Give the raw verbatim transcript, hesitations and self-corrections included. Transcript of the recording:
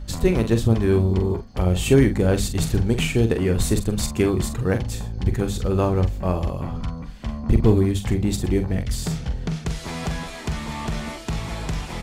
First thing I just want to uh, show you guys is to make sure that your system scale is correct, because a lot of uh, people who use three D Studio Max